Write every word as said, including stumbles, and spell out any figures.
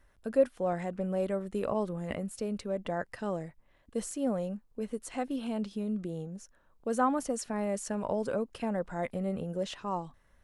A good floor had been laid over the old one and stained to a dark color. The ceiling, with its heavy hand-hewn beams, was almost as fine as some old oak counterpart in an English hall.